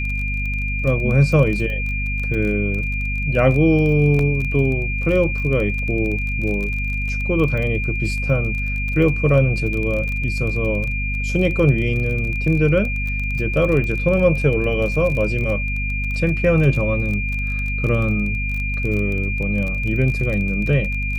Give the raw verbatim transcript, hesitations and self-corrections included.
라고 해서 이제 그 야구도 플레이오프가 있고 뭐 축구도 당연히 그 비슷한 플레이오프라는 제도가 있어서 순위권 위에 있는 팀들은 이제 따로 이제 토너먼트에 올라가서 마지막 챔피언을 정하는 그런 그 뭐냐 이벤트가 있는데